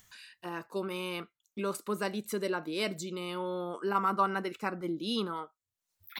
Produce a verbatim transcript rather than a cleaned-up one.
eh, come lo sposalizio della Vergine o la Madonna del Cardellino.